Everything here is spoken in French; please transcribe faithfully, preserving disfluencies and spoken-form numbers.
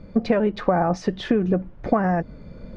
Mon territoire se trouve le point